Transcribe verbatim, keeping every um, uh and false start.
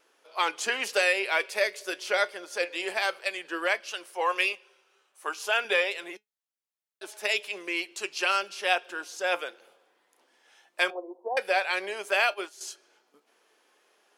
On Tuesday, I texted Chuck and said, do you have any direction for me for Sunday? And he was taking me to John chapter seven. And when he said that, I knew that was